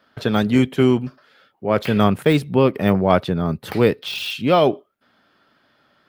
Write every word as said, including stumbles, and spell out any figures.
watching on YouTube, watching on Facebook, and watching on Twitch. Yo.